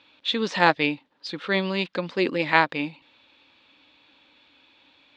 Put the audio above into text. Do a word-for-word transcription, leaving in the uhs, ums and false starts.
She was happy, supremely, completely happy.